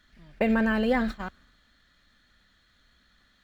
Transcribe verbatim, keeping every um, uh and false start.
เป็นมานานหรือยังคะ